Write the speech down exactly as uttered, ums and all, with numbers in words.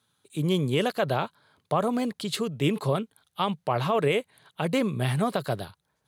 ᱤᱧᱤᱧ ᱧᱮᱞ ᱟᱠᱟᱫᱟ ᱯᱟᱨᱚᱢᱮᱱ ᱠᱤᱪᱷᱩ ᱫᱤᱱ ᱠᱷᱚᱱ ᱟᱢ ᱯᱟᱲᱦᱟᱣ ᱨᱮ ᱟᱹᱰᱤᱢ ᱢᱮᱦᱱᱚᱛ ᱟᱠᱟᱫᱟ ᱾